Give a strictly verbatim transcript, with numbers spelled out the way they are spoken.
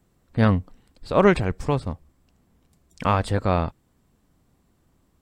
그냥 썰을 잘 풀어서 아 제가